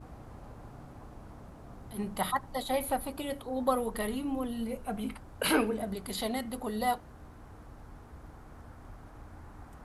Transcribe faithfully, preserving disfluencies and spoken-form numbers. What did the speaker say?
انت حتى شايفة فكرة اوبر وكريم والأبليك... والابليكيشنات دي كلها.